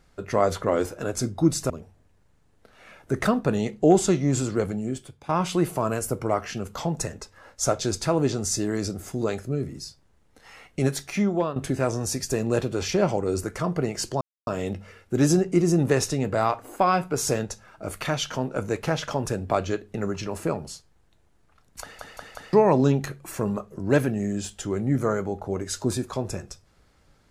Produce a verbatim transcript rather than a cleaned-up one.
that drives growth, and it's a good starting. The company also uses revenues to partially finance the production of content, such as television series and full-length movies. In its Q one two thousand sixteen letter to shareholders, the company explained that it is investing about five percent of, cash con of the cash content budget in original films. Draw a link from revenues to a new variable called exclusive content.